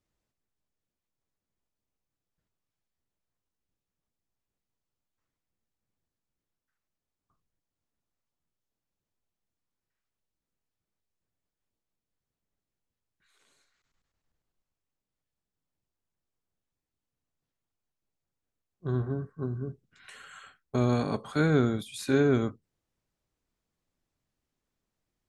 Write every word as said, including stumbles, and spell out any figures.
Mhm, mhm. Euh, après, euh, tu sais, euh,